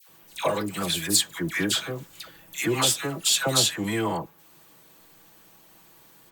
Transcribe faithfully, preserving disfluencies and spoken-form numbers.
τώρα και να συζήτηση που υπήρξε, είμαστε σε ένα σημείο